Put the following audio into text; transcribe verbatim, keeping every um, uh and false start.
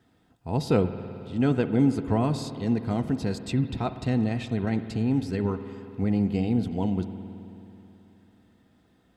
Also, did you know that women's lacrosse in the conference has two top ten nationally ranked teams? They were winning games. One was